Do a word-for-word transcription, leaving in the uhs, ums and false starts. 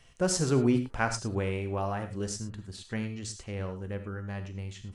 Thus has a week passed away while I have listened to the strangest tale that ever imagination